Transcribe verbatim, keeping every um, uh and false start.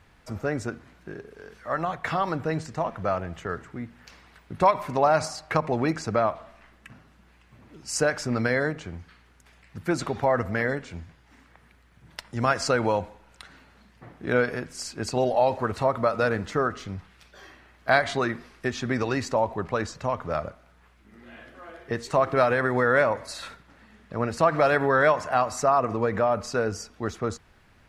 Some things that are not common things to talk about in church. We, we've talked for the last couple of weeks about sex in the marriage and the physical part of marriage. And you might say, well, you know, it's it's a little awkward to talk about that in church. And actually, it should be the least awkward place to talk about it. It's talked about everywhere else. And when it's talked about everywhere else outside of the way God says we're supposed to,